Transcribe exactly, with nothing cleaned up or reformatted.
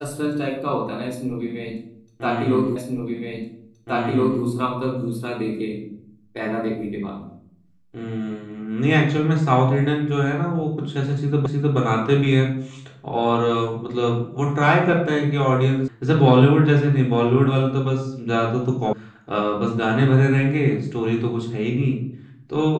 Suspense type का होता है ना इस मूवी में, ताकि लोग हम्म इस मूवी में ताकि लोग हम्म दूसरा मतलब दूसरा देखे पहला देखने के बाद। हम्म नहीं, एक्चुअल में साउथ इंडियन जो है ना वो कुछ ऐसी चीजें बनाते भी हैं। और अ, मतलब वो ट्राई करते हैं कि ऑडियंस, जैसे बॉलीवुड जैसे नहीं, बॉलीवुड वाले तो बस ज्यादातर तो कॉप बस गाने भरे रहेंगे, स्टोरी तो कुछ है ही नहीं। तो